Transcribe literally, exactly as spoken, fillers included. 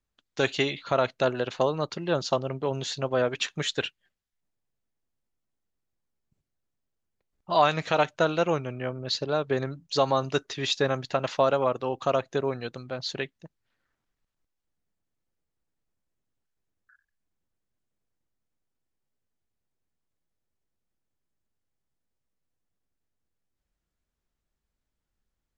karakterleri falan hatırlıyorsun. Sanırım bir onun üstüne bayağı bir çıkmıştır. Aynı karakterler oynanıyor mesela. Benim zamanında Twitch denen bir tane fare vardı. O karakteri oynuyordum ben sürekli.